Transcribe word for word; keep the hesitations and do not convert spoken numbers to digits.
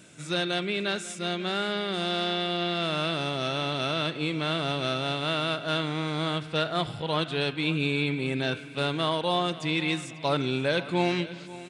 نزل من السماء ماء فأخرج به من الثمرات رزقا لكم